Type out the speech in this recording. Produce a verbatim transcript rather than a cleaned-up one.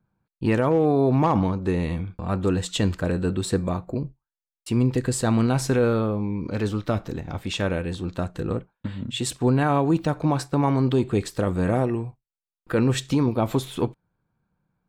Era o mamă de adolescent care dăduse bacul. Țin minte că se amânaseră rezultatele, afișarea rezultatelor uh-huh. și spunea, uite, acum stăm amândoi cu extraveralul, că nu știm, că a fost o